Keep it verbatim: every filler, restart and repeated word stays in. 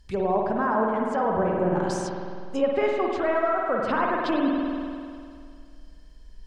You'll all come out and celebrate with us. The official trailer for Tiger King...